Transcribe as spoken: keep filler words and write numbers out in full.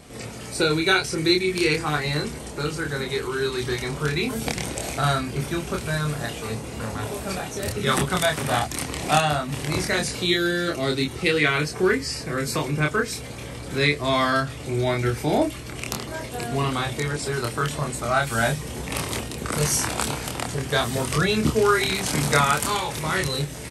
So we got some baby V A high-end. Those are going to get really big and pretty. Um, if you'll put them, actually, never mind. We'll come back to it. Yeah, we'll come back to that. Um, these guys here are the Paleotis cories, or salt and peppers. They are wonderful. One of my favorites. They're the first ones that I've read. This, we've got more green cories. We've got, oh, finally.